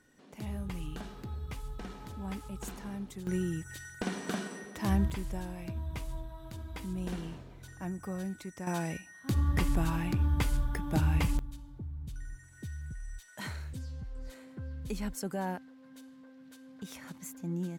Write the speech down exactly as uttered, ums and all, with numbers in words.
Tell me when it's time to leave, time to die. Me, I'm going to die. Goodbye, goodbye. Ich hab sogar... Ich hab es dir nie erzählt.